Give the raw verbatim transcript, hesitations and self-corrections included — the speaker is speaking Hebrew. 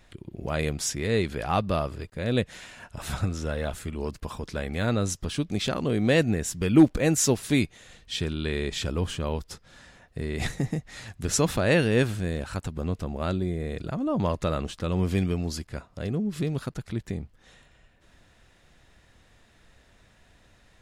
וואי אם סי איי ואבא וכאלה, אבל זה היה אפילו עוד פחות לעניין, אז פשוט נשארנו עם מדנס, בלופ אינסופי של uh, שלוש שעות. בסוף הערב, אחת הבנות אמרה לי, למה לא אמרת לנו שאתה לא מבין במוזיקה? היינו מביאים לך תקליטים.